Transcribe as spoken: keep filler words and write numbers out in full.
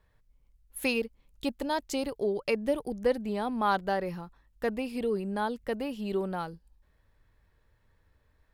ਫੇਰ ਕਿਤਨਾ ਚਿਰ ਉਹ ਏਧਰ-ਉਧਰ ਦੀਆਂ ਮਾਰਦਾ ਰਿਹਾ, ਕਦੇ ਹੀਰੋਇਨ ਨਾਲ, ਕਦੇ ਹੀਰੋ ਨਾਲ.